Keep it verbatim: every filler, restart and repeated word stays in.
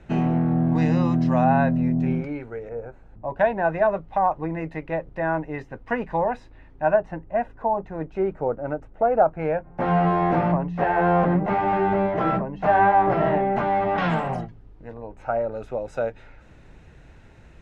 will drive you D-riff. Okay, now the other part we need to get down is the pre-chorus. Now that's an F chord to a G chord, and it's played up here. Keep on shouting, keep on shouting. We get a little tail as well, so